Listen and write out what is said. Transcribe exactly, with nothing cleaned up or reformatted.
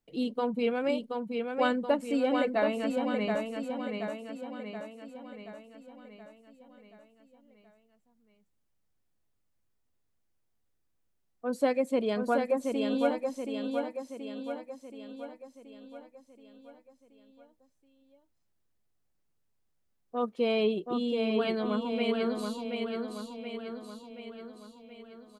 Y confírmame, y confírmame cuántas sillas le caben a esa mesa. O sea que serían cuántas serían cuántas serían cuántas serían cuántas serían cuántas serían cuántas serían cuántas serían cuántas sillas. Ok, y bueno, más o menos, más o menos, más o menos, más o menos, más o menos.